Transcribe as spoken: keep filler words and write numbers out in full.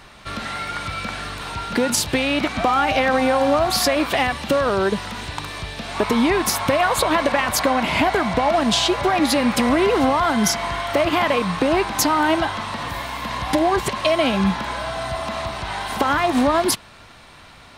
Good speed by Arriola, safe at third. But the Utes, they also had the bats going. Heather Bowen, she brings in three runs. They had a big-time fourth inning. Five runs.